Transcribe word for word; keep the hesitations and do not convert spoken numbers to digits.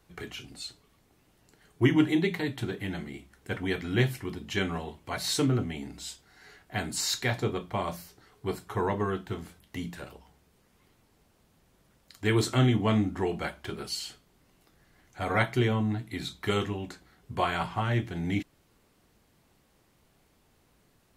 pigeons. We would indicate to the enemy that we had left with the general by similar means and scatter the path with corroborative detail. There was only one drawback to this. Heraklion is girdled by a high Venetian